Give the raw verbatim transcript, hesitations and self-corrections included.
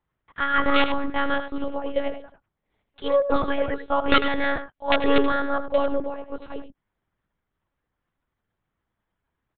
आधा घण्टामा सुरु भइरहेछ किन तपाईहरु सबैजना अझै वार्मअप गर्नु भएको छैन